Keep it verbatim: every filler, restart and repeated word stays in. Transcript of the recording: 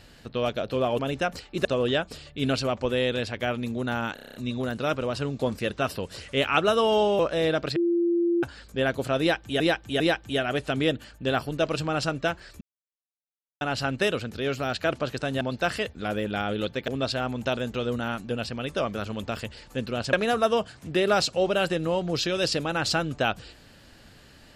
Toda, toda manita y todo ya, y no se va a poder sacar ninguna ninguna entrada, pero va a ser un conciertazo. Eh, ha hablado eh, la presidenta de la cofradía y a, y, a, y a la vez también de la Junta Pro Semana Santa, santeros, entre ellos las carpas que están ya en montaje. La de la biblioteca segunda se va a montar dentro de una de una semanita, va a empezar su montaje dentro de una semana. También ha hablado de las obras del nuevo Museo de Semana Santa.